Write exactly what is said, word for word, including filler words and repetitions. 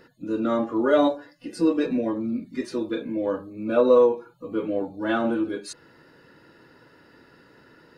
The nonpareil gets a little bit more, gets a little bit more mellow, a little bit more rounded, a bit.